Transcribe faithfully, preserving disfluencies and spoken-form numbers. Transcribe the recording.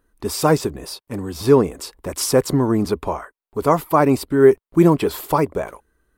decisiveness, and resilience that sets Marines apart. With our fighting spirit, we don't just fight battle.